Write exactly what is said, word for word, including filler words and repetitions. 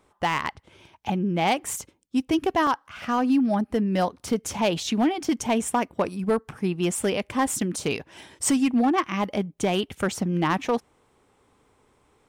that. And next, you think about how you want the milk to taste. You want it to taste like what you were previously accustomed to. So you'd want to add a date for some natural